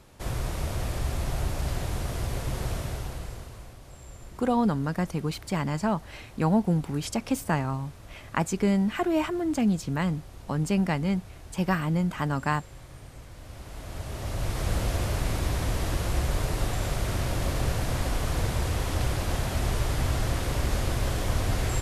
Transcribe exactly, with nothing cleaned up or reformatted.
부끄러운 엄마가 되고 싶지 않아서 영어 공부 시작했어요. 아직은 하루에 한 문장이지만 언젠가는 제가 아는 단어가